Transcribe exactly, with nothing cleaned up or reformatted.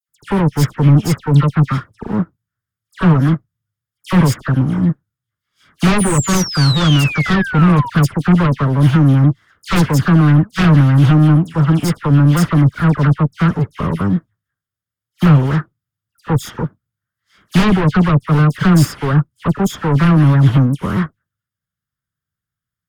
Puolustuskunnan istunto tapahtuu. Toinen. Erottaminen. Valvio palkkaa huoneesta kaikki muut paitsi tavoitellun hengen, toisin sanoen vainajan hengen, johon istunnon jäsenet alkavat ottaa yhteyden. Neljä. Kutsu. Valvio tavoittelee transtia ja kutsuu vainajan henkeä.